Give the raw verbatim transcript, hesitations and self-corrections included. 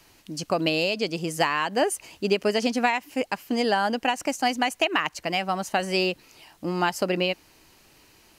de comédia, de risadas, e depois a gente vai afunilando para as questões mais temáticas, né? Vamos fazer uma sobremesa